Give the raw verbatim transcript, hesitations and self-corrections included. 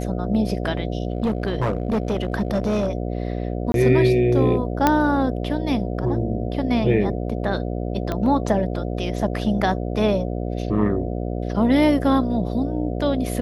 そのミュージカルによく出てる方で、はい、もうその人が去年かな、去年やってた、えっと、モーツァルトっていう作品があって、うん、それがもう本当にす